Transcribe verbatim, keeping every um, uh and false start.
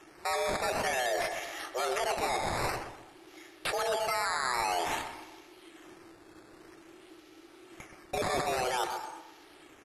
twenty-nine.